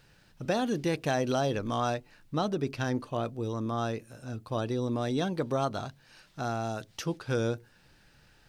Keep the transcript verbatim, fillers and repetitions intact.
About a decade later, my mother became quite ill, and my uh, quite ill, and my younger brother uh, took her